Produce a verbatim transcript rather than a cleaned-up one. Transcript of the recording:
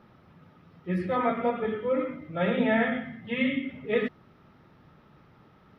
इसका मतलब बिल्कुल नहीं है कि इस